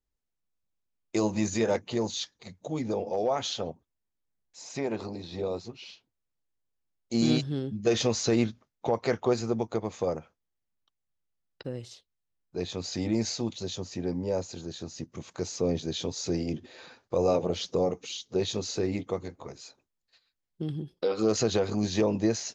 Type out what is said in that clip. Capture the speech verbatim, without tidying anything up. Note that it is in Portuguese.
ele dizer àqueles que cuidam ou acham ser religiosos e Uhum. deixam sair qualquer coisa da boca para fora. Pois. Deixam sair insultos, deixam sair ameaças, deixam sair provocações, deixam sair palavras torpes, deixam sair qualquer coisa. Uhum. Ou seja, a religião desse